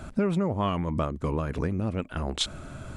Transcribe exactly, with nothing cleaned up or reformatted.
There was no harm about Golightly, not an ounce.